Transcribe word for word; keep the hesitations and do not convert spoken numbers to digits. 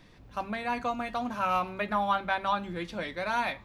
ทำไม่ได้ก็ไม่ต้องทำไปนอนไปนอนอยู่เฉยๆก็ได้